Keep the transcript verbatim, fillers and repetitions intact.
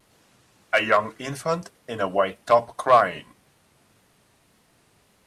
A young infant in a white top crying.